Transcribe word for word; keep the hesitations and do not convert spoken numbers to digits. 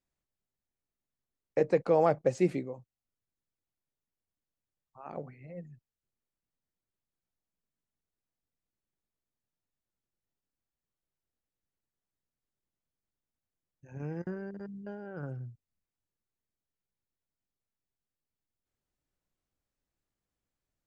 Este es como más específico. Ah, bueno. Ah,